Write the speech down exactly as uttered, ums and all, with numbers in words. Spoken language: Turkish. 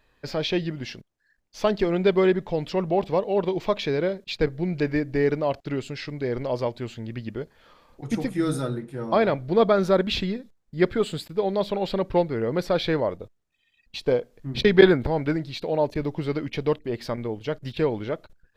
Mesela şey gibi düşün. Sanki önünde böyle bir kontrol board var. Orada ufak şeylere işte bunun dedi değerini arttırıyorsun, şunun değerini azaltıyorsun gibi gibi. O Bir çok tık iyi özellik ya. aynen buna benzer bir şeyi yapıyorsun sitede. Ondan sonra o sana prompt veriyor. Mesela şey vardı. İşte Hı. şey belirledin, tamam, dedin ki işte on altıya dokuz ya da üçe dört bir eksende olacak. Dikey olacak.